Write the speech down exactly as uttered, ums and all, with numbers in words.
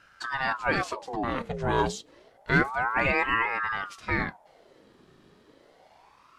an address or address of the real internet too.